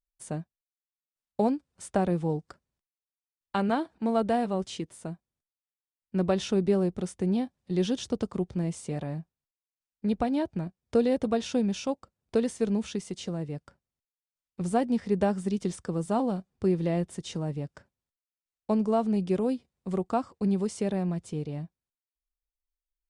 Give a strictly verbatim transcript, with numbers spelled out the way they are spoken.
Он – старый волк. Она – молодая волчица. На большой белой простыне лежит что-то крупное серое. Непонятно, то ли это большой мешок, то ли свернувшийся человек. В задних рядах зрительского зала появляется человек. Он главный герой, в руках у него серая материя.